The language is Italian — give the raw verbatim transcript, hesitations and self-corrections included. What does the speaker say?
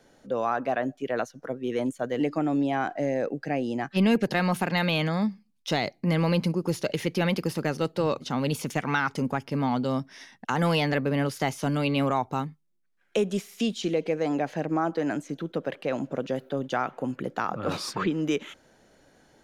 a garantire la sopravvivenza dell'economia eh, ucraina. E noi potremmo farne a meno? Cioè, nel momento in cui questo, effettivamente questo gasdotto, diciamo, venisse fermato in qualche modo, a noi andrebbe bene lo stesso, a noi in Europa? È difficile che venga fermato, innanzitutto perché è un progetto già completato, ah, sì. quindi